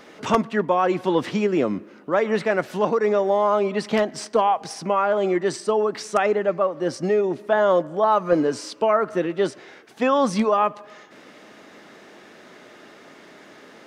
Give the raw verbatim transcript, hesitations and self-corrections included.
pumped your body full of helium, right? You're just kind of floating along. You just can't stop smiling. You're just so excited about this newfound love and this spark that it just fills you up.